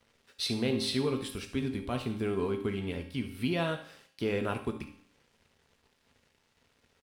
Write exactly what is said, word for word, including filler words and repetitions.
σημαίνει σίγουρα ότι στο σπίτι του υπάρχει οικογενειακή βία και ναρκωτικά.